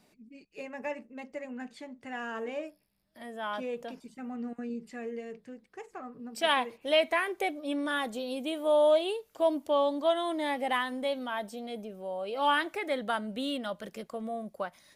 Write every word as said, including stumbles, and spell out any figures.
Di- e magari mettere una centrale che, Esatto. che ci siamo noi, cioè il- tu- questo non, non Cioè, potrebbe... le tante immagini di voi compongono una grande immagine di voi, o anche del bambino, perché comunque